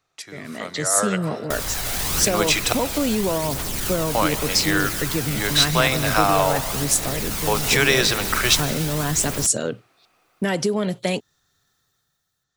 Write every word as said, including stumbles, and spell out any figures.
experiment, just seeing what works. So you hopefully you all will point, be able to forgive me for not having a video after we started both Judaism and Christianity uh, in the last episode. Now, I do want to thank